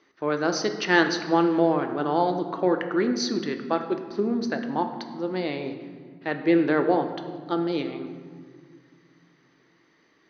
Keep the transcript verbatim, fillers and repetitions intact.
For thus it chanced one morn, when all the court, green-suited, but with plumes that mocked the May, had been their wont a Maying.